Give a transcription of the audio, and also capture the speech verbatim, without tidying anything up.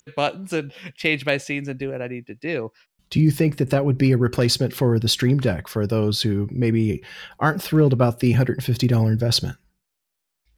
buttons and change my scenes and do what I need to do. Do you think that that would be a replacement for the Stream Deck for those who maybe aren't thrilled about the one hundred fifty dollars investment?